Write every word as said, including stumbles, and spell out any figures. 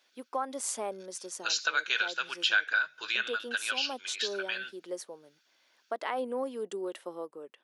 You condescend, Mister Sanford. Estava que eres de butxaca, podien mantenir el subministrament. But I know you do it for her good.